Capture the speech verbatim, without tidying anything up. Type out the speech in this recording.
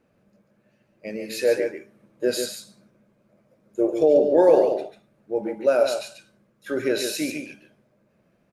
And he said, this, the whole world will be blessed through his seed.